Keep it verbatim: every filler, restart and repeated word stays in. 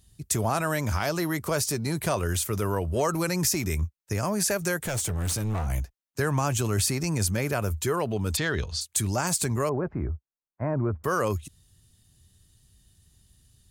To honoring highly requested new colors for their award-winning seating, they always have their customers in mind. Their modular seating is made out of durable materials to last and grow with you. And with Burrow...